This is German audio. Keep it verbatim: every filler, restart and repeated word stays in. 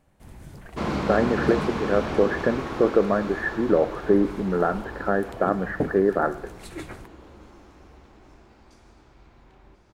Seine Fläche gehört vollständig zur Gemeinde Schwilachsee im Landkreis Dahme-Spreewald.